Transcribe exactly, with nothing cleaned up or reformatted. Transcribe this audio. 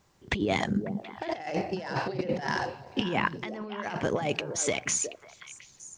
p m Okay, yeah, we did that. Yeah, and then we were up at like six.